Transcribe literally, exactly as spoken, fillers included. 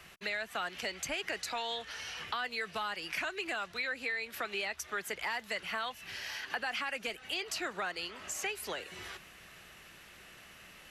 Marathon can take a toll on your body. Coming up, we are hearing from the experts at Advent Health about how to get into running safely.